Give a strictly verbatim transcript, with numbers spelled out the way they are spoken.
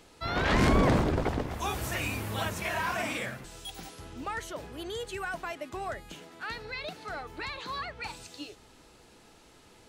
Oopsie! Let's get out of here! Marshall, we need you out by the gorge. I'm ready for a red-hot rescue.